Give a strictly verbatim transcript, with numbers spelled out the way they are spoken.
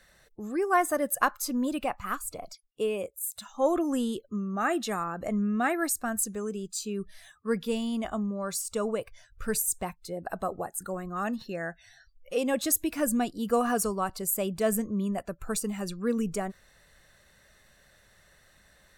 realize that it's up to me to get past it. It's totally my job and my responsibility to regain a more stoic perspective about what's going on here. You know, just because my ego has a lot to say doesn't mean that the person has really done